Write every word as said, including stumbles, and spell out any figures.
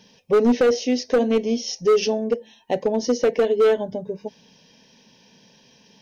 Bonifacius Cornelis de Jong a commencé sa carrière en tant que fonctionnaire.